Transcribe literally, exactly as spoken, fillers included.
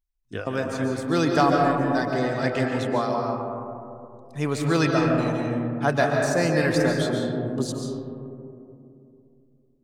Yeah. Valencia was really dominating in that game. That game as well. He was really dominating. Had that insane interception. Was